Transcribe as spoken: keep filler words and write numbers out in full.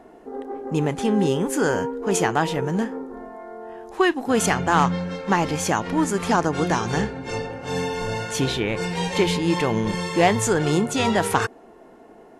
你们听名字会想到什么呢？会不会想到迈着小步子跳的舞蹈呢？其实这是一种源自民间的法